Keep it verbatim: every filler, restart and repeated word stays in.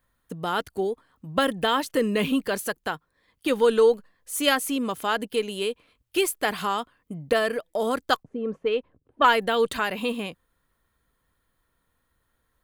بات کو برداشت نہیں کر سکتا کہ وہ لوگ سیاسی مفاد کے لیے کس طرح ڈر اور تقسیم سے فائدہ اٹھا رہے ہیں۔